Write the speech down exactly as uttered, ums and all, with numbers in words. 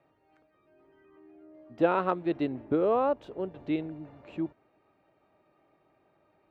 Da haben wir den Bird und den Cube.